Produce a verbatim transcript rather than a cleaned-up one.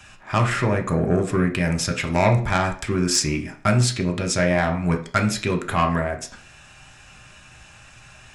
How shall I go over again such a long path through the sea, unskilled as I am with unskilled comrades?